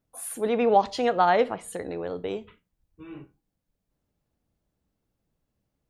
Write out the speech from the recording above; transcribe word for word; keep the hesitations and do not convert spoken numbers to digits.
Will you be watching it live? I certainly will be. Mm.